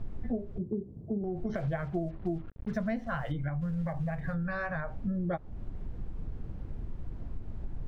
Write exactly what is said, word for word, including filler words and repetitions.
กูกูกูกูสัญญากูกูกูจะไม่สายอีกแล้วมึงแบบนัดครั้งหน้านะมึงแบบ